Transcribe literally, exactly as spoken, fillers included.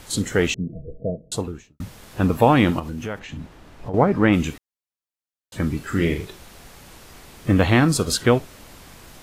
concentration of the salt solution and the volume of injection, a wide range of can be created. In the hands of a skilled